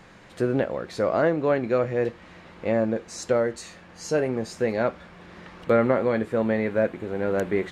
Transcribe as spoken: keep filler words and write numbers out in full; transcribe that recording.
to the network. So I'm going to go ahead and start setting this thing up, but I'm not going to film any of that because I know that'd be